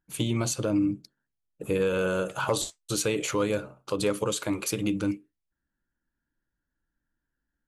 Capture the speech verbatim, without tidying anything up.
في مثلا آه، حظ سيء شوية، تضييع فرص كان كتير جدا.